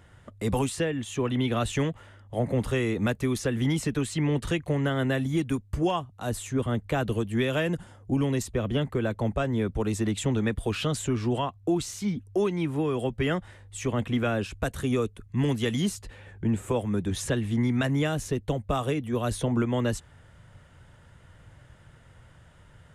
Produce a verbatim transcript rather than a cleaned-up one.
Et Bruxelles sur l'immigration. Rencontrer Matteo Salvini, c'est aussi montrer qu'on a un allié de poids, assure un cadre du R N, où l'on espère bien que la campagne pour les élections de mai prochain se jouera aussi au niveau européen sur un clivage patriote mondialiste. Une forme de Salvini mania s'est emparée du Rassemblement national.